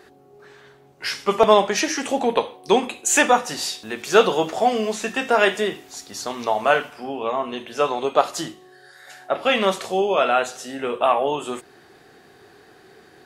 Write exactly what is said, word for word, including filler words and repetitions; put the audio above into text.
Je peux pas m'en empêcher, je suis trop content. Donc c'est parti. L'épisode reprend où on s'était arrêté, ce qui semble normal pour un épisode en deux parties. Après une intro à la style Arrow the...